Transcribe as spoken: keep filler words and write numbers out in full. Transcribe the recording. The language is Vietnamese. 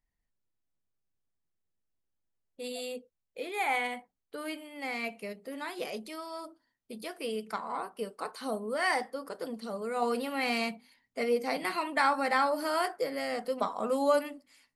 Thì ý là tôi là kiểu tôi nói vậy chứ thì trước thì có kiểu có thử á, tôi có từng thử rồi nhưng mà tại vì thấy nó không đâu vào đâu hết cho nên là tôi bỏ luôn.